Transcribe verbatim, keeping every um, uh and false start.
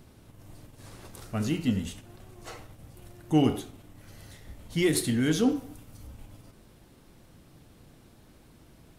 Man sieht ihn nicht. Gut. Hier ist die Lösung.